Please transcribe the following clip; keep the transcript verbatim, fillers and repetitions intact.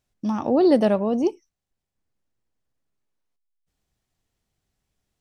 معقول لدرجة دي؟